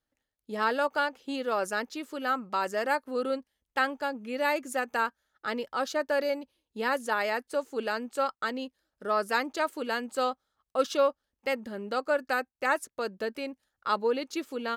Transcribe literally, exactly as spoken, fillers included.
ह्या लोकांक हीं रोजांची फुलां बाजराक व्हरून तांकां गिरायक जाता आनी अश्या तरेन ह्या जायाचो फुलांचो आनी रोजांच्या फुलांचो अश्यो ते धंदो करतात त्याच पद्दतीन आबोलेची फुलां